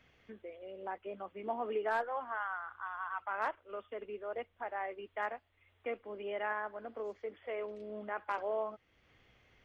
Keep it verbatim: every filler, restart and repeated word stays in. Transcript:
en la que nos vimos obligados a, a apagar los servidores para evitar que pudiera, bueno, producirse un apagón